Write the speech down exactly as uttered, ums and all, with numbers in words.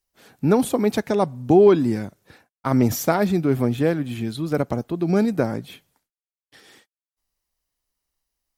Não somente aquela bolha. A mensagem do Evangelho de Jesus era para toda a humanidade.